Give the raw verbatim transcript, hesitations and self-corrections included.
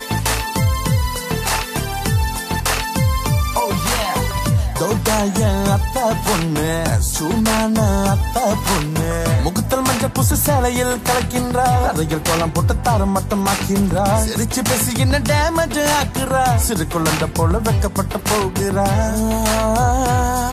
அத்த பொண்ணு சூனான அத்த பொண்ணு முகத்தில் மஞ்ச பூசு சேலையில் கலக்கின்றார் அதையில் கோலம் போட்டு தாரம் மட்டும் ஆக்கின்றார் சிரிச்சு பேசி என்ன டேமேஜ் ஆக்குறா சிறு குழந்தை போல வெக்கப்பட்டு போகிறார்